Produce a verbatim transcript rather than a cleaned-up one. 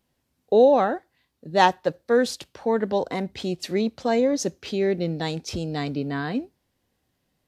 or that the first portable M P three players appeared in nineteen ninety-nine,